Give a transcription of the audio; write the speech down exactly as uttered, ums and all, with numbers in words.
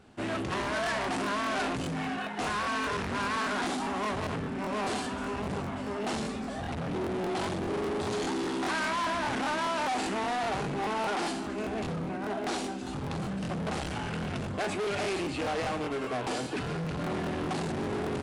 That's real eighties, y'all. Y'all remember about that.